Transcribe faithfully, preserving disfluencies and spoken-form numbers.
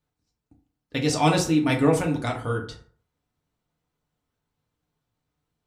I guess honestly, my girlfriend got hurt.